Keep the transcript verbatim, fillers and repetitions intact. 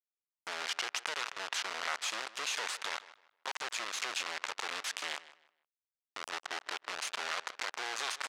Mieliście czterech młodszych braci i siostrę. Pochodził z rodziny katolickiej. W wieku piętnastu lat pragnął zostać